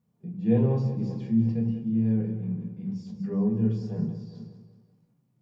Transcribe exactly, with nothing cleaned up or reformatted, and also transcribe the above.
The genus is treated here in its broader sense.